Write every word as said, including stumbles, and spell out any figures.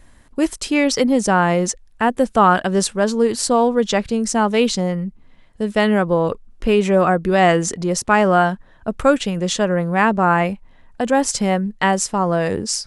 With tears in his eyes at the thought of this resolute soul rejecting salvation, the venerable Pedro Arbuez de Espila, approaching the shuddering rabbi, addressed him as follows.